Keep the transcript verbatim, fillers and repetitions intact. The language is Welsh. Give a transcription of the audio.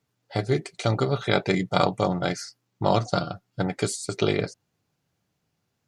Hefyd llongyfarchiadau i bawb a wnaeth mor dda yn y gystadleuaeth